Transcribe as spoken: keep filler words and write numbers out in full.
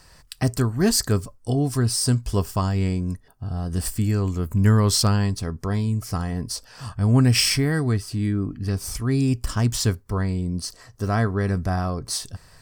At the risk of oversimplifying uh, the field of neuroscience or brain science, I want to share with you the three types of brains that I read about